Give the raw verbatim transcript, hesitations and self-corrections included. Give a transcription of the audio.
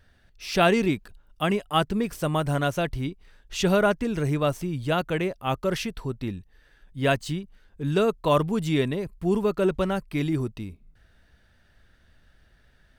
शारीरिक आणि आत्मिक समाधानासाठी शहरातील रहिवासी याकडे आकर्षित होतील, याची ल कॉर्बुजिएने पूर्वकल्पना केली होती.